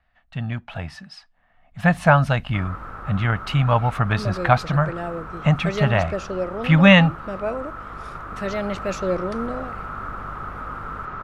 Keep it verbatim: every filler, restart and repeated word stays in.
to new places. If that sounds like you and you're a T-Mobile for Business customer, enter today. If you win...